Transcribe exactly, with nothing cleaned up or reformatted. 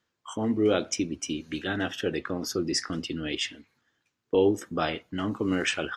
Homebrew activity began after the console discontinuation, both by non-commercial